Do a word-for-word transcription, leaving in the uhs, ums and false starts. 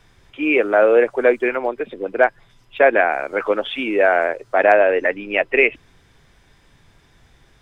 Aquí, al lado de la Escuela Victoriano Montes, se encuentra ya la reconocida parada de la línea tres,